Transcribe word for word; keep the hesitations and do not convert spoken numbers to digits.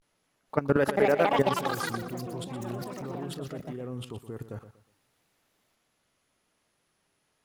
Cuando la esperada alianza resultó imposible, los rusos retiraron su oferta.